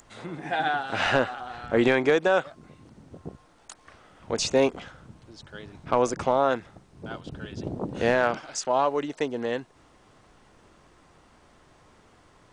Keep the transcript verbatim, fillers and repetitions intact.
Are you doing good though? What you think? This is crazy. How was the climb? That was crazy. Yeah. Swab, what are you thinking, man?